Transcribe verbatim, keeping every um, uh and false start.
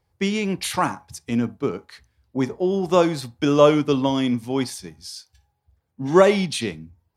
being trapped in a book with all those below-the-line voices, raging